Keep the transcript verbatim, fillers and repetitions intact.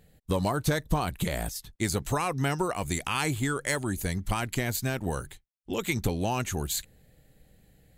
The MarTech Podcast is a proud member of the I Hear Everything Podcast Network. Looking to launch or